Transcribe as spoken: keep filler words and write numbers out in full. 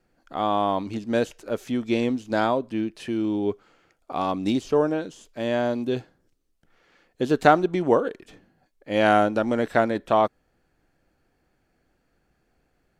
Um, he's missed a few games now due to um, knee soreness, and it's a time to be worried. And I'm going to kind of talk